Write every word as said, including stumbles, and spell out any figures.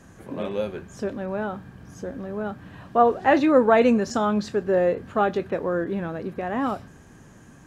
Well, I love it. Certainly will. Certainly will. Well, as you were writing the songs for the project that were, you know, that you've got out,